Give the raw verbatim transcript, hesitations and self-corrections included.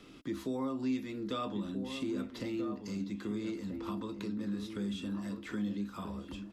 Before leaving Dublin, Before she leaving obtained Dublin, a degree in public administration at Trinity College.